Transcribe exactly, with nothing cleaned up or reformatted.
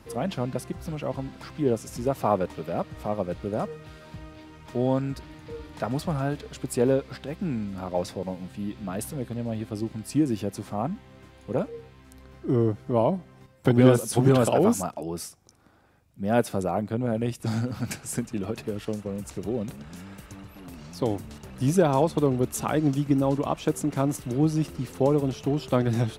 Jetzt reinschauen, das gibt es nämlich auch im Spiel. Das ist dieser Fahrwettbewerb, Fahrerwettbewerb. Und da muss man halt spezielle Streckenherausforderungen irgendwie meistern. Wir können ja mal hier versuchen, zielsicher zu fahren, oder? Äh, ja. Wenn probieren wir probieren es einfach mal aus. Mehr als versagen können wir ja nicht. Das sind die Leute ja schon von uns gewohnt. So, diese Herausforderung wird zeigen, wie genau du abschätzen kannst, wo sich die vorderen Stoßstangen